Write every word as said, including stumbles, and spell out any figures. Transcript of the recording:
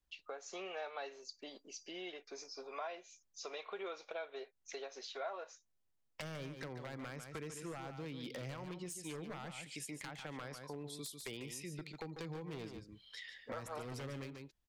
tipo assim, né? Mais espí- espíritos e tudo mais. Sou bem curioso pra ver. Você já assistiu elas? É, então, vai mais por esse lado aí. É realmente assim, eu acho que se encaixa mais com suspense do que com terror mesmo. Mas tem uns elementos